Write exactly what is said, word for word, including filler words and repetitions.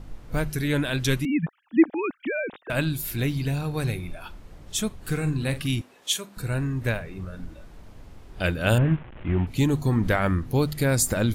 باتريون الجديد لبودكاست ألف ليلة وليلة. شكرا لك، شكرا دائما. الآن يمكنكم دعم بودكاست ألف